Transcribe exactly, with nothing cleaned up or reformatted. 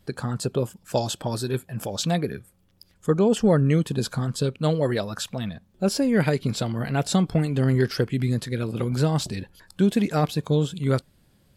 the concept of false positive and false negative. For those who are new to this concept, don't worry, I'll explain it. Let's say you're hiking somewhere and at some point during your trip you begin to get a little exhausted. Due to the obstacles you have